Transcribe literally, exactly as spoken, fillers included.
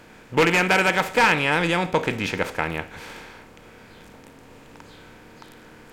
Volevi andare da Kafkania? Vediamo un po' che dice Kafkania.